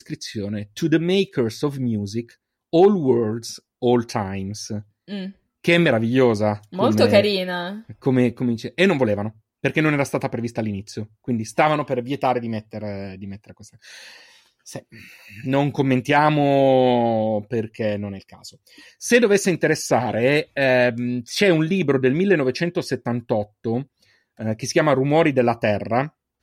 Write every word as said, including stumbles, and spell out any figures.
descrizione: to the makers of music, all worlds, all times. Mm. Che è meravigliosa. Molto come, carina. Come, come dice, e non volevano, perché non era stata prevista all'inizio. Quindi stavano per vietare di mettere, di mettere questa. Se, non commentiamo perché non è il caso. Se dovesse interessare, ehm, c'è un libro del millenovecentosettantotto eh, che si chiama Rumori della Terra,